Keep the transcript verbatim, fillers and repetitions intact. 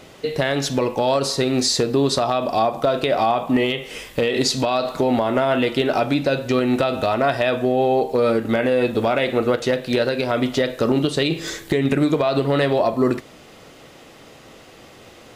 thanks Balkaur Singh Sidhu साहब आपका कि आपने इस बात को माना, लेकिन अभी तक जो इनका गाना है वो मैंने दोबारा एक मरतबा चेक किया था कि हाँ भी चेक करूँ तो सही कि इंटरव्यू के बाद उन्होंने वो अपलोड